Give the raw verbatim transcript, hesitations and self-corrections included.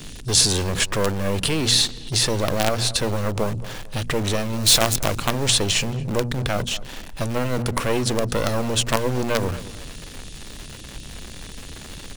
This is an extraordinary case, he said at last to Winterbourne, after examining South by conversation, look and touch, and learned that the craze about the elm was stronger than ever.